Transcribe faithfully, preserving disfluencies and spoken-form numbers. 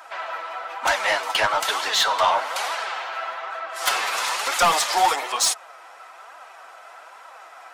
My men cannot do this alone. The town's crawling with us.